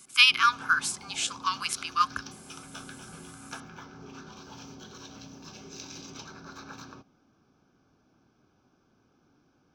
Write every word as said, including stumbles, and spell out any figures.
Stay at Elmhurst, and you shall always be welcome.